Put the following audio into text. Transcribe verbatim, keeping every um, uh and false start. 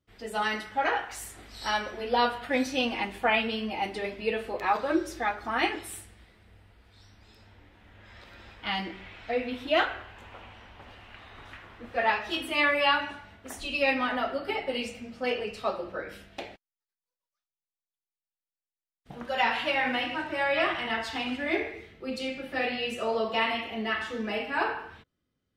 designed products. Um, we love printing and framing and doing beautiful albums for our clients. And over here, we've got our kids area. The studio might not look it, but it is completely toggle proof. We've got our hair and makeup area and our change room. We do prefer to use all organic and natural makeup.